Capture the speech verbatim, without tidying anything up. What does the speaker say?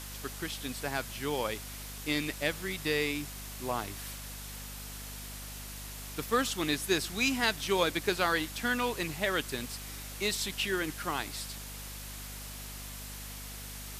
for Christians to have joy in everyday life. The first one is this: we have joy because our eternal inheritance is secure in Christ.